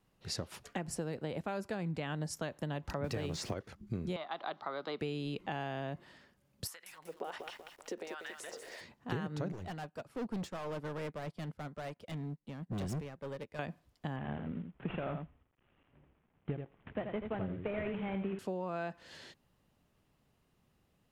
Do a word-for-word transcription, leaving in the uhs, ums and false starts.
yourself. Absolutely. If I was going down a slope, then I'd probably... Down a slope. Mm. Yeah, I'd, I'd probably be... Uh, sitting on the bike, to be honest. Yeah, um, totally. And I've got full control over rear brake and front brake and, you know, mm-hmm. just be able to let it go, um, for sure. Yep. But this one's very handy for